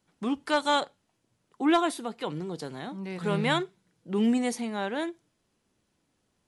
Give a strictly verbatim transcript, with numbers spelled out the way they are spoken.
물가가 올라갈 수밖에 없는 거잖아요. 네네. 그러면 농민의 생활은